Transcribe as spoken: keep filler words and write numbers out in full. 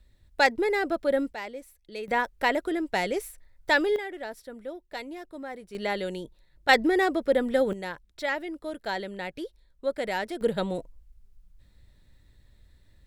Padmanabhapuram palace లేదా Kalkulam palace Tamil Nadu రాష్ట్రంలో కన్యాకుమారి జిల్లాలోని పద్మనాభపురంలో ఉన్న ట్రావెన్కోర్ కాలం నాటి ఒక రాజగృహము.